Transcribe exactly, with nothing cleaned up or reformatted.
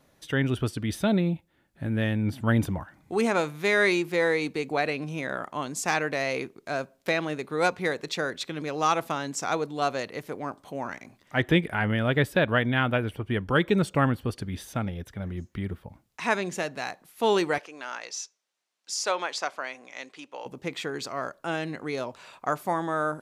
strangely supposed to be sunny and then rain some more. We have a very, very big wedding here on Saturday. A family that grew up here at the church. It's going to be a lot of fun. So I would love it if it weren't pouring. I think, I mean, like I said, right now that there's supposed to be a break in the storm. It's supposed to be sunny. It's going to be beautiful. Having said that, fully recognize so much suffering and people. The pictures are unreal. Our former